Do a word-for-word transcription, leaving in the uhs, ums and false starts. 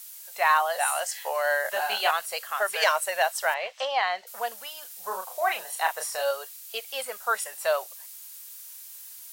Dallas. Dallas for the uh, Beyonce concert. For Beyonce, that's right. And when we were recording this episode, it is in person. So